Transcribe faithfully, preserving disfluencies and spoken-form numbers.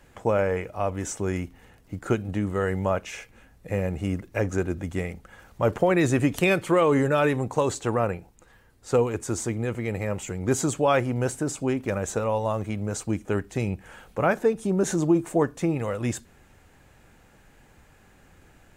play, obviously he couldn't do very much and he exited the game. My point is, if you can't throw, you're not even close to running. So it's a significant hamstring. This is why he missed this week, and I said all along he'd miss week thirteen. But I think he misses week fourteen, or at least